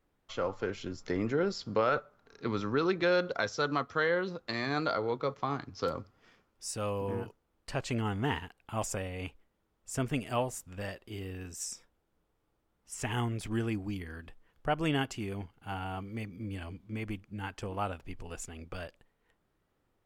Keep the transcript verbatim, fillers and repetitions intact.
shellfish is dangerous, but it was really good. I said my prayers and I woke up fine. So, so yeah. Touching on that, I'll say something else that is sounds really weird. Probably not to you. Um, maybe you know, maybe not to a lot of the people listening, but